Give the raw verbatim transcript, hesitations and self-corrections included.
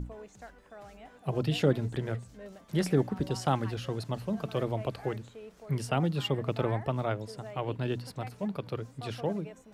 А вот еще один пример. Если вы купите самый дешевый смартфон, который вам подходит, не самый дешевый, который вам понравился, а вот найдете смартфон, который дешевый,